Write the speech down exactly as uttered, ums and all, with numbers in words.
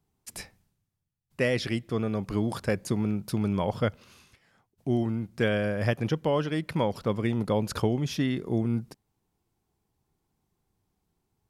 der Schritt, den er noch gebraucht hat, um ihn zu machen. Und äh, er hat dann schon ein paar Schritte gemacht, aber immer ganz komische. Und